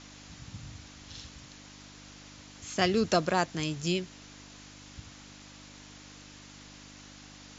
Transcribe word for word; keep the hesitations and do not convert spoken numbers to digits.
салют обратно иди